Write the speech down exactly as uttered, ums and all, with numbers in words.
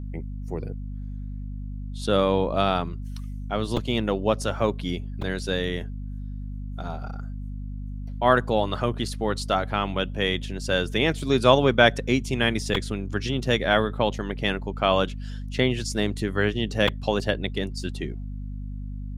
for them. So um, I was looking into what's a Hokie. And there's a uh, article on the Hokie Sports dot com webpage, and it says the answer leads all the way back to eighteen ninety-six when Virginia Tech Agricultural Mechanical College changed its name to Virginia Tech Polytechnic Institute.